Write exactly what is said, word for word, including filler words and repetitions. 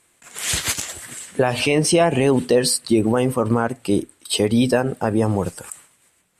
La agencia Reuters llegó a informar que Sheridan había muerto.